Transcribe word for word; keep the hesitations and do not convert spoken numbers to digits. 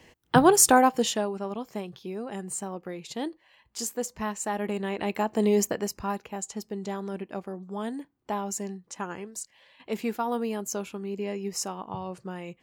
I want to start off the show with a little thank you and celebration. Just this past Saturday night, I got the news that this podcast has been downloaded over one thousand times. If you follow me on social media, you saw all of my